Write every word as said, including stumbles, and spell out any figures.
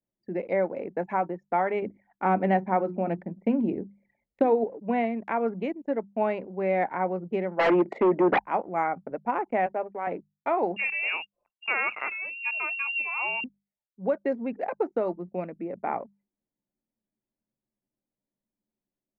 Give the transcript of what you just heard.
to the airwaves. That's how this started, um, and that's how it's going to continue. So when I was getting to the point where I was getting ready to do the outline for the podcast, I was like, oh, what this week's episode was going to be about.